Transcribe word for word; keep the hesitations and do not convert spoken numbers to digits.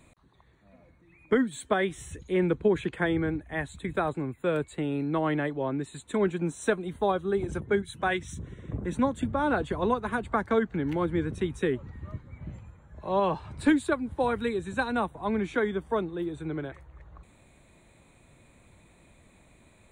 Boot space in the Porsche Cayman S two thousand thirteen nine eighty-one. This is two hundred seventy-five litres of boot space. It's not too bad actually. I like the hatchback opening, reminds me of the T T. Oh, two hundred seventy-five litres, is that enough? I'm going to show you the front litres in a minute.